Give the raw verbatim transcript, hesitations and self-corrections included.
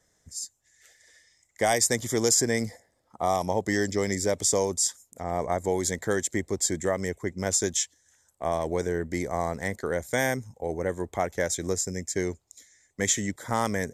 Guys, thank you for listening. Um, I hope you're enjoying these episodes. Uh, I've always encouraged people to drop me a quick message, uh, whether it be on Anchor F M or whatever podcast you're listening to. Make sure you comment